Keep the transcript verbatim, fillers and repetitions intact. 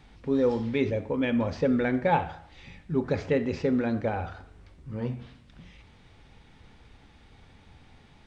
Podeu veure com és a Saint-Blancard, el castell de Saint-Blancard. Oui.